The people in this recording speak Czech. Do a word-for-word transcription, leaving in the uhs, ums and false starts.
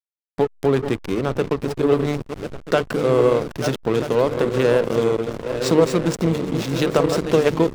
politiky, na té politické úrovni, tak uh, ty jsi politolog, takže uh, souhlasil bys s tím, že tam se to jako